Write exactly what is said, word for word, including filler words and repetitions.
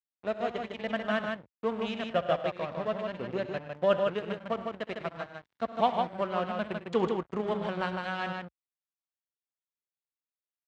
แล้วก็จะไปกินอะไรมันๆช่วงนี้นะดรอปไปก่อนเพราะว่าไม่งั้นเดี๋ยวเลือดมันข้นเลือดมันข้นมันจะไปทำงานกระเพาะของคนเรานี่มันเป็นจุดรวมพลังงาน